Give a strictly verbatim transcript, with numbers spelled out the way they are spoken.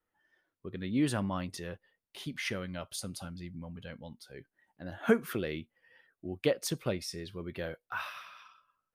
We're going to use our mind to keep showing up sometimes even when we don't want to. And then hopefully we'll get to places where we go, ah,